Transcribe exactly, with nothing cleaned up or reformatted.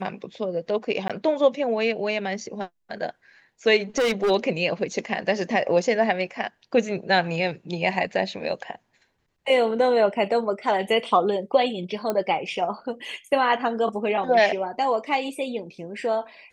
蛮不错的，都可以看。动作片我也我也蛮喜欢的，所以这一部我肯定也会去看，但是他我现在还没看，估计那你也你也还暂时没有看。对，我们都没有看，等我们看了再讨论观影之后的感受。希望阿汤哥不会让我们对，失望。但我看一些影评说，